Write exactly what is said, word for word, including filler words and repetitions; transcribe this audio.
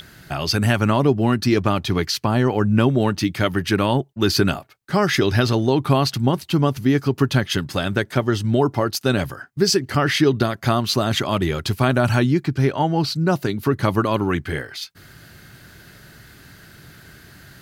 and have an auto warranty about to expire or no warranty coverage at all? Listen up. CarShield has a low-cost month-to-month vehicle protection plan that covers more parts than ever. Visit carshield.com slash audio to find out how you could pay almost nothing for covered auto repairs.